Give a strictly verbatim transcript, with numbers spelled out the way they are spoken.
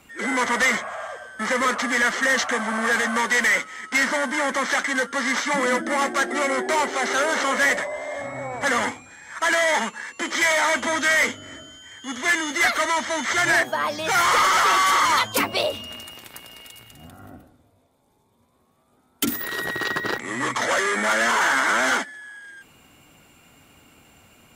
Vous m'entendez? Nous avons activé la flèche comme vous nous l'avez demandé, mais des zombies ont encerclé notre position et on pourra pas tenir longtemps face à eux sans aide. Alors, alors, pitié, répondez! Vous devez nous dire comment fonctionne. On va aller ah chercher Vous me croyez malin, hein?